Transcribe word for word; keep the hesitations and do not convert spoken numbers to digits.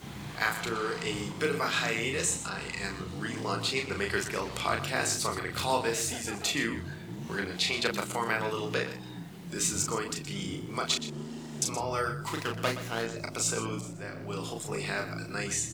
After a bit of a hiatus, I am relaunching the Makers Guild podcast, so I'm going to call this Season two. We're going to change up the format a little bit. This is going to be much smaller, quicker, bite-sized episodes that will hopefully have a nice